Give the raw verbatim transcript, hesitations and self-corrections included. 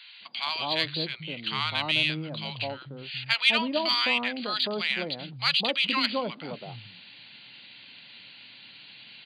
politics and the economy and the culture, and we don't find at first glance much to be joyful about.